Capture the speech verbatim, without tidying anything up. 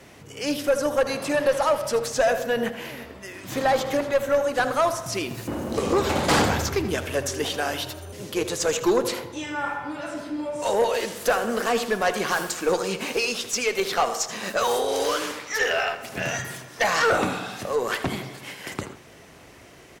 Ich versuche, die Türen des Aufzugs zu öffnen. Vielleicht können wir Flori dann rausziehen. Das ging ja plötzlich leicht. Geht es euch gut? Ja, nur dass ich muss. Oh, dann reich mir mal die Hand, Flori. Ich ziehe dich raus. Und... Oh.